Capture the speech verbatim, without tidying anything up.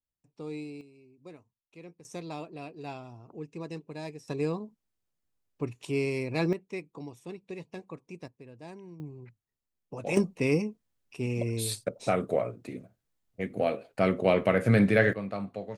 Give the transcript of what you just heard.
Estoy, bueno, quiero empezar la, la- la última temporada que salió, porque realmente como son historias tan cortitas, pero tan Buah, potentes, que... pues, tal cual, tío. Tal cual, tal cual. Parece mentira que con tan poco